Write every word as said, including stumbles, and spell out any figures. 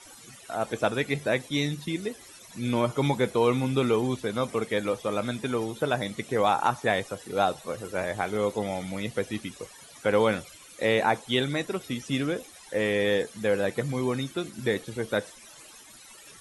a pesar de que está aquí en Chile, no es como que todo el mundo lo use, ¿no? Porque lo, solamente lo usa la gente que va hacia esa ciudad, pues, o sea, es algo como muy específico. Pero bueno, eh, aquí el metro sí sirve, eh, de verdad que es muy bonito, de hecho se está